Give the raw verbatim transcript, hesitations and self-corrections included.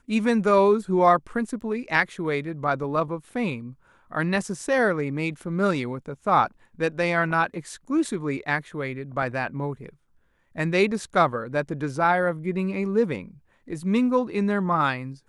Even those who are principally actuated by the love of fame are necessarily made familiar with the thought that they are not exclusively actuated by that motive, and they discover that the desire of getting a living is mingled in their minds